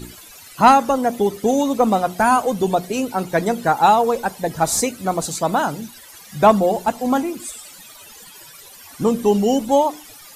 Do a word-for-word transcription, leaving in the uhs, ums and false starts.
Habang natutulog ang mga tao, dumating ang kanyang kaaway at naghasik na masasamang damo at umalis. Nung tumubo